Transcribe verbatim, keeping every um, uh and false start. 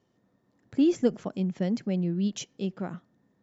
please look for Infant when you reach ACRA